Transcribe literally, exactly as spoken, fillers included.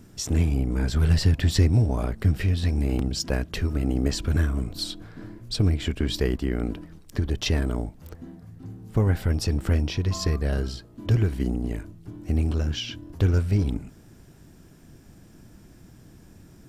His name, as well as how to say more confusing names that too many mispronounce, so make sure to stay tuned to the channel. For reference, in French it is said as de la vigne, in English de la vigne.